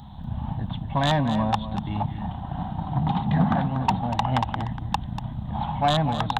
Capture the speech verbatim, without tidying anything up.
its plan was to be, God, I want to put my hand here. Its plan was